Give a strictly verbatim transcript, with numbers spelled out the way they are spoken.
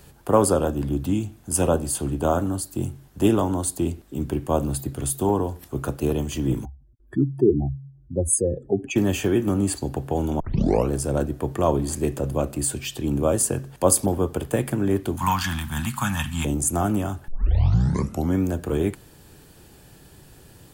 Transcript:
Prav zaradi ljudi, zaradi solidarnosti, delavnosti in pripadnosti prostoru, v katerem živimo. Kljub temu, da se občine še vedno nismo popolnoma obnovile zaradi poplav iz leta dva tisoč triindvajset, pa smo v preteklem letu vložili veliko energije in znanja v pomembne projekte,